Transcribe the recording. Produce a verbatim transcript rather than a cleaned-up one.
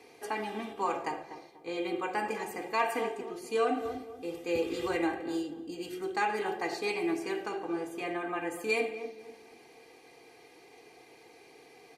años no importa, eh, lo importante es acercarse a la institución este, y bueno, y, y disfrutar de los talleres, ¿no es cierto? Como decía Norma recién,